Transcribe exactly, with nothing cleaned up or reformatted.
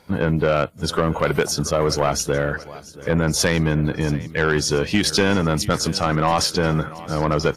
and uh, has grown quite a bit since I was last there. And then same in, in areas of Houston, and then spent some time in Austin uh, when I was at